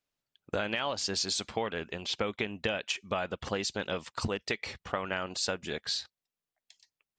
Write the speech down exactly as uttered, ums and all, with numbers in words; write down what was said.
The analysis is supported in spoken Dutch by the placement of clitic pronoun subjects.